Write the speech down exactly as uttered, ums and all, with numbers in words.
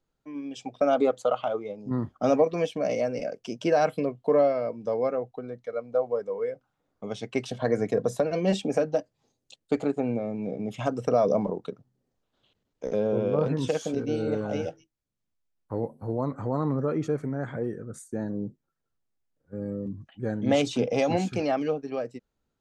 مش مقتنع بيها بصراحة أوي يعني. امم أنا برضو مش م... يعني أك- أكيد عارف إن الكرة مدورة وكل الكلام ده وبيضاوية، ما بشككش في حاجة زي كده، بس أنا مش مصدق فكرة إن إن إن في حد طلع على القمر وكده. أه... والله أنت شايف مش إن دي آه، حقيقة؟ هو هو انا هو انا من رايي شايف ان هي حقيقه، بس يعني آه، يعني مش ماشي، هي مش ممكن يعملوها دلوقتي.